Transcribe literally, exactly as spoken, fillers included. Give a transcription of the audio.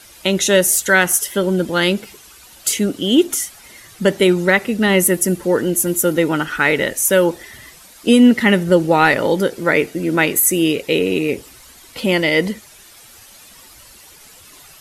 anxious, stressed, fill in the blank, to eat, but they recognize its importance and so they want to hide it. So in kind of the wild, right, you might see a canid